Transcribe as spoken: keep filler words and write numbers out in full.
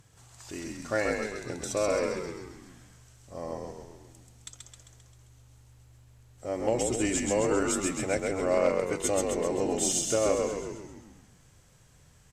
the crank inside. Um, on most of these motors, the connecting rod fits onto a little stub